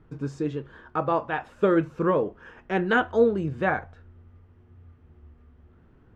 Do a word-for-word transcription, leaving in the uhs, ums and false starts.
decision about that third throw. And not only that,